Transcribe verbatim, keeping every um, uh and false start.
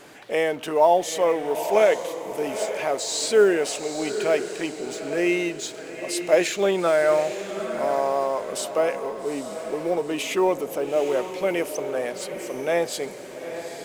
and to also reflect these, how seriously we take people's needs, especially now. Uh, we, we want to be sure that they know we have plenty of financing. Financing